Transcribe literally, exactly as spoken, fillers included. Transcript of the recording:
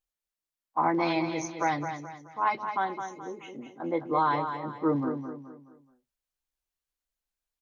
Arne and his friends tried to find a solution amid lies and rumors.